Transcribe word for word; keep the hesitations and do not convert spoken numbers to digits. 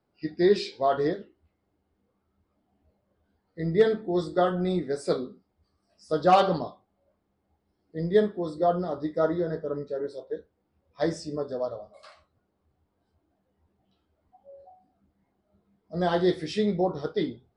Hitesh Vadher, Indian કોસ્ટગાર્ડની vessel સજાગમાં Indian કોસ્ટગાર્ડના અધિકારીઓ અને કર્મચારીઓ સાથે હાઈ સીમાં જવા રવાના અને આ જે ફિશિંગ બોટ હતી